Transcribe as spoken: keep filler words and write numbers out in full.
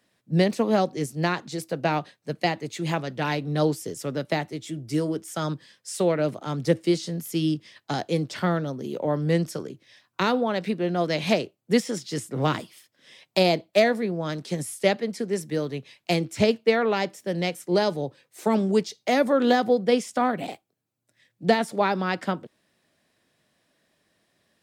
Mental health is not just about the fact that you have a diagnosis or the fact that you deal with some sort of um, deficiency uh, internally or mentally. I wanted people to know that, hey, this is just life. And everyone can step into this building and take their life to the next level from whichever level they start at. That's why my company